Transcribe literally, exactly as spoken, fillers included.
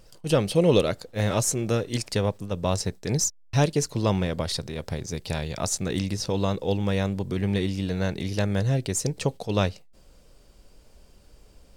Hocam son olarak e, aslında ilk cevapta da bahsettiniz. Herkes kullanmaya başladı yapay zekayı. Aslında ilgisi olan, olmayan, bu bölümle ilgilenen, ilgilenmeyen herkesin çok kolay